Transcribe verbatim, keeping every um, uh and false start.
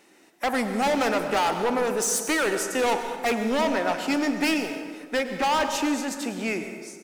Every woman of God, woman of the Spirit, is still a woman, a human being that God chooses to use.